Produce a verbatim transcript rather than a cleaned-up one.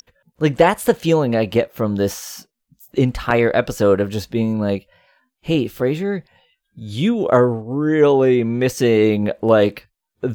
Like, that's the feeling I get from this entire episode of just being like, hey, Frasier, you are really missing, like,